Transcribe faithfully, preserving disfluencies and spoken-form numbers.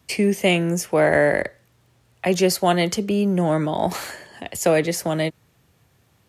two things were I just wanted to be normal. So I just wanted